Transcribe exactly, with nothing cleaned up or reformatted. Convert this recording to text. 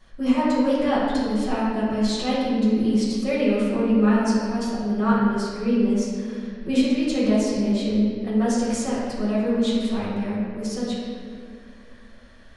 We had to wake up to the fact that by striking due east thirty or forty miles across that monotonous greenness, we should reach our destination, and must accept whatever we should find there with such